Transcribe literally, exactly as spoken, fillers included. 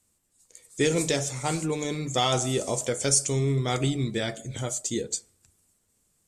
Während der Verhandlungen war sie auf der Festung Marienberg inhaftiert.